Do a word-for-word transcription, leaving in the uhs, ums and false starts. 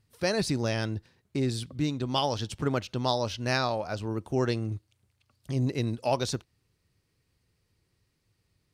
Fantasyland is being demolished. It's pretty much demolished now as we're recording in, in August,